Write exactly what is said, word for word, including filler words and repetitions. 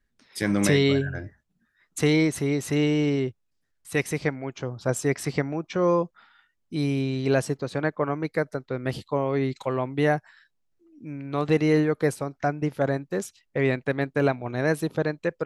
siendo un médico de Sí, la nada. sí, sí, sí, sí exige mucho, o sea, sí exige mucho y la situación económica tanto en México y Colombia no diría yo que son tan diferentes. Evidentemente la moneda es diferente,